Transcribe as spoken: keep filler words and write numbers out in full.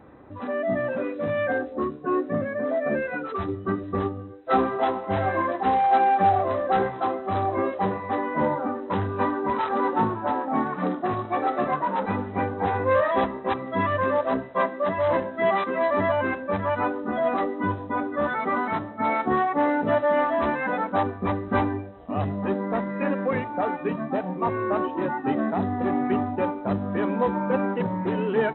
Massar,